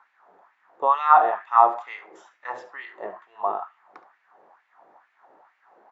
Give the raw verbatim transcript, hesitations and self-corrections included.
Polar and Puff Cakes, Esprit and Puma.